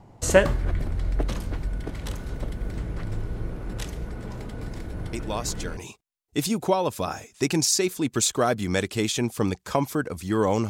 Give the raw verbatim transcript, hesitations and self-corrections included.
Set. Weight loss journey. If you qualify, they can safely prescribe you medication from the comfort of your own